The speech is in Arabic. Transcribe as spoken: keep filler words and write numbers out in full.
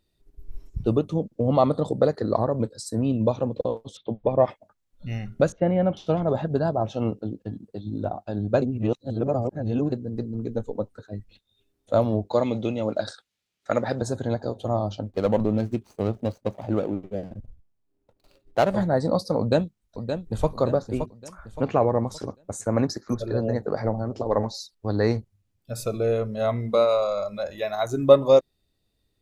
طيبتهم. وهم عامه خد بالك العرب متقسمين بحر متوسط وبحر احمر. امم. بس يعني انا بصراحه انا بحب دهب علشان ال- ال- ال- البلد دي اللي بره حلو جدا جدا جدا فوق ما تتخيل. فاهم؟ وكرم الدنيا والاخره. فانا بحب اسافر هناك قوي بصراحه، عشان كده برضو الناس دي بتستضيفنا استضافه حلوه قوي يعني. انت عارف طب احنا عايزين اصلا قدام قدام نفكر بقى في ايه؟ نطلع بره مصر بقى، بس لما نمسك فلوس كده الدنيا سلام. تبقى حلوه، هنطلع بره مصر ولا ايه؟ يا سلام يا عم بقى، ن- يعني عايزين بقى نغير